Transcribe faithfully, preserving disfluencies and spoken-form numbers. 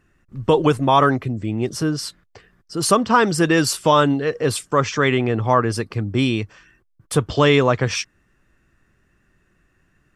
but with modern conveniences. So sometimes it is fun, as frustrating and hard as it can be, to play like a sh-